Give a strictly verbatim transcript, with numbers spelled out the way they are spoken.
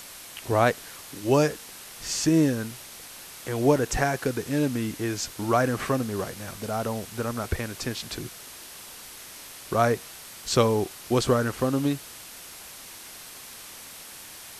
right? What sin and what attack of the enemy is right in front of me right now that I don't, that I'm not paying attention to, right? So what's right in front of me?